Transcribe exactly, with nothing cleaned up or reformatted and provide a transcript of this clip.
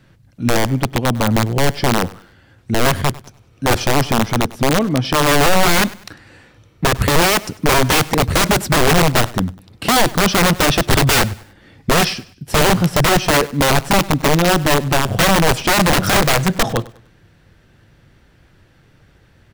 ליהדות התורה באמירות שלו, ללכת לאפשרות של ממשלת שמאל, מאשר היום מבחינת מבחינת עצמו, לא מנדטים. כי, כמו שאמרת, יש את חב"ד. יש צעירים חסידים שמרצים אותם כנראה ברחוב ולאפשר, זה פחות.